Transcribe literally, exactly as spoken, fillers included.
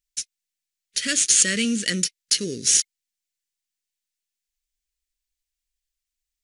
Test settings and tools.